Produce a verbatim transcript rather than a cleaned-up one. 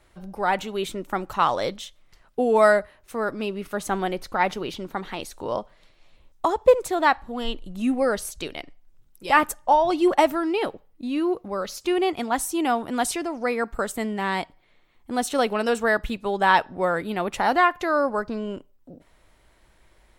graduation from college, or for maybe for someone it's graduation from high school. Up until that point, you were a student. Yeah. That's all you ever knew. You were a student, unless, you know, unless you're the rare person that, unless you're like one of those rare people that were, you know, a child actor or working